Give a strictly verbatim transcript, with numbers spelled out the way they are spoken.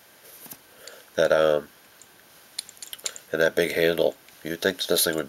that um and that big handle. You'd think this thing would